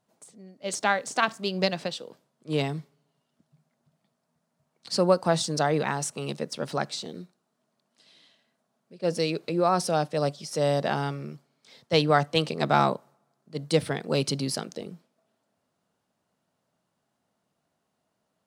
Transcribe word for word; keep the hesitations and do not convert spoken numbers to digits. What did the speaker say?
it starts stops being beneficial. Yeah. So what questions are you asking if it's reflection? Because you, you also, I feel like you said um, that you are thinking about the different way to do something.